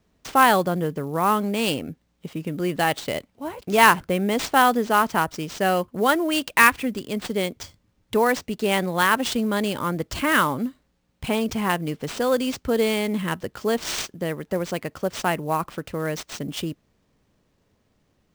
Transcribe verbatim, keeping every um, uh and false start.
filed under the wrong name, if you can believe that shit. What? Yeah, they misfiled his autopsy. So one week after the incident, Doris began lavishing money on the town, paying to have new facilities put in, have the cliffs, there, there was like a cliffside walk for tourists and cheap